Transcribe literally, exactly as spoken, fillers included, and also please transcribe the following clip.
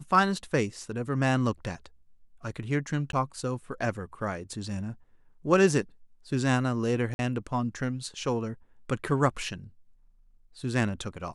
The finest face that ever man looked at. I could hear Trim talk so forever, cried Susanna. What is it? Susanna laid her hand upon Trim's shoulder. But corruption. Susanna took it off.